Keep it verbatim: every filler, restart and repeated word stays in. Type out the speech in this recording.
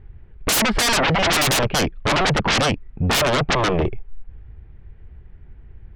పాఠశాల వదిలివేయడానికి అనుమతి కోరి ధర్నా పొందింది.